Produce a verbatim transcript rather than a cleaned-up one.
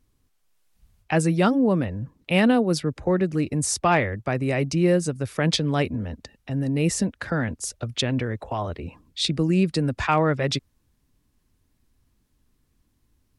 As a young woman, Anna was reportedly inspired by the ideas of the French Enlightenment and the nascent currents of gender equality. She believed in the power of education.